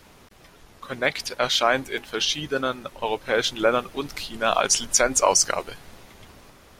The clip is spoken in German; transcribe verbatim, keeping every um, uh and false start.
Connect erscheint in verschiedenen europäischen Ländern und China als Lizenzausgabe.